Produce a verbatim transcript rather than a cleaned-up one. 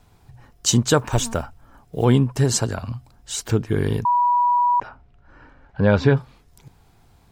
진짜 팟이다. 오인태 사장 스튜디오에 안녕하세요.